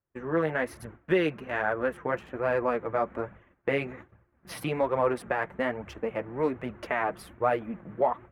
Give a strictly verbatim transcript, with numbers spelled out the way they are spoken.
It's really nice. It's a big cab. That's what I like about the big steam locomotives back then, which they had really big cabs while you walk